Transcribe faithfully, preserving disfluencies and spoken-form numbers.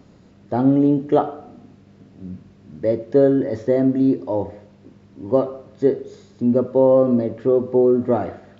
Tanglin Club Bethel Assembly of God Church Singapore Metropole Drive